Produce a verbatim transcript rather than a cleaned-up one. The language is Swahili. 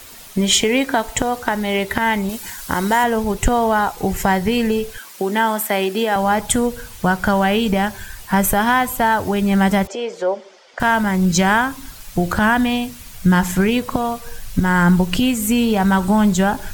Ni shirika kutoka Marekani ambalo hutoa ufadhili unaosaidia watu wa kawaida, hasa hasa wenye matatizo kama njaa, ukame, mafuriko, maambukizi ya magonjwa